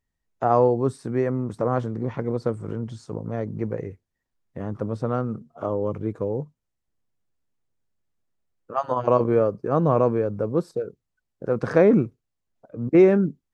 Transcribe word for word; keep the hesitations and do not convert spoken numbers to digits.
او بص، بي ام مستعمل عشان تجيب حاجه مثلا في رينج ال سبعمية تجيبها ايه؟ يعني انت مثلا اوريك اهو. يا نهار ابيض، يا نهار ابيض، ده بص، انت متخيل؟ بي ام